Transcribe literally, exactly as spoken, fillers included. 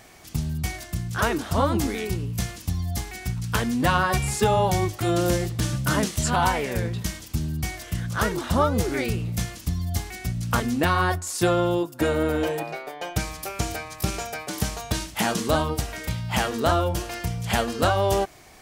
I'm hungry. I'm not so good. I'm tired. I'm hungry. I'm not so good. Hello, hello, hello.